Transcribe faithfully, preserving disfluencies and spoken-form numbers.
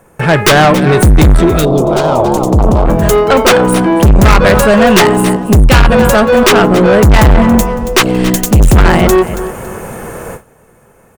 I bow and it speaks to a luau. Oh, gross. King Robert's in a mess. He's got himself in trouble again. Next slide.